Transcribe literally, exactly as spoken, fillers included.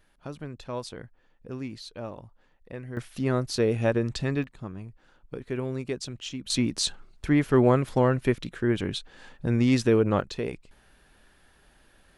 Husband tells her, Elise L., and her fiancé had intended coming, but could only get some cheap seats, three for one floor and fifty cruisers, and these they would not take.